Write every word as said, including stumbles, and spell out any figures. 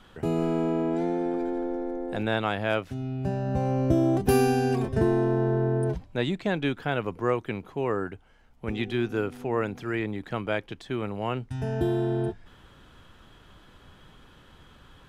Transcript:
And then I have... Now you can do kind of a broken chord when you do the four and three and you come back to two and one.